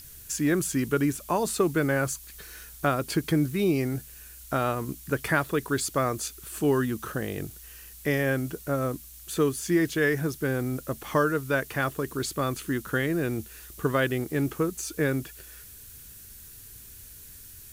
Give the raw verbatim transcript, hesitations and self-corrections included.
C M C, but he's also been asked uh, to convene um, the Catholic Response for Ukraine. And uh, so C H A has been a part of that Catholic Response for Ukraine and providing inputs. And